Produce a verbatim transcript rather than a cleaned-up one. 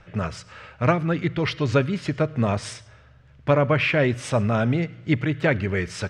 от нас, равно и то, что зависит от нас, порабощается нами и притягивается